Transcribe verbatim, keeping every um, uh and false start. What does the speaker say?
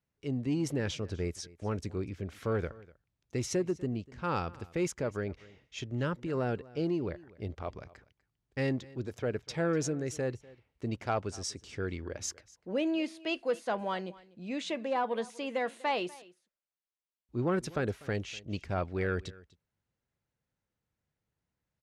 in these national debates, wanted to go even further. They said that the niqab, the face covering, should not be allowed anywhere in public. And with the threat of terrorism, they said, the niqab was a security risk. When you speak with someone, you should be able to see their face. We wanted to find a French niqab wearer to